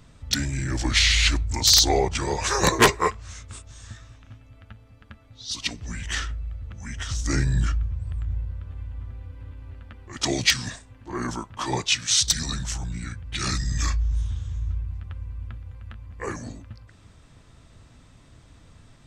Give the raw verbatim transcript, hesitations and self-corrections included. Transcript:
dinghy of a ship the Sawjaw. Such a weak, weak thing. I told you, if I ever caught you stealing from me again, I will